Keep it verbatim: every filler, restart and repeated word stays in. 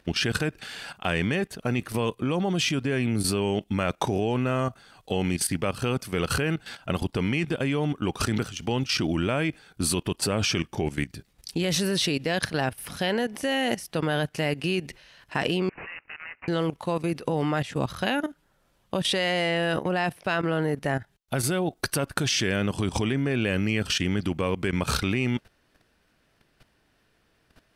מושכת. האמת, אני כבר לא ממש יודע אם זו מהקורונה או מסיבה אחרת, ולכן אנחנו תמיד היום לוקחים בחשבון שאולי זו תוצאה של קוביד. יש איזושהי דרך להבחן את זה? זאת אומרת להגיד האם לא קוביד או משהו אחר? או שאולי אף פעם לא נדע? אז זהו, קצת קשה. אנחנו יכולים להניח שאם מדובר במחלים